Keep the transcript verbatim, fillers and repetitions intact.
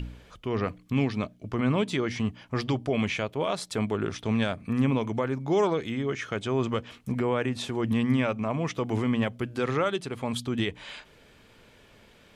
тоже нужно упомянуть, и очень жду помощи от вас, тем более, что у меня немного болит горло, и очень хотелось бы говорить сегодня не одному, чтобы вы меня поддержали. Телефон в студии